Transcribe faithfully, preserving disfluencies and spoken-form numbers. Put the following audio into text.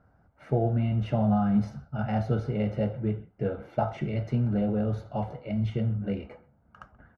Four main shorelines are associated with the fluctuating levels of the ancient lake.